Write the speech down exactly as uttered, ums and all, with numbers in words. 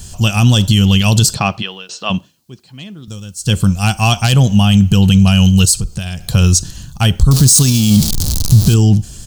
Like, I'm like you, like I'll just copy a list. Um, with Commander though, that's different. I I, I don't mind building my own list with that because I purposely build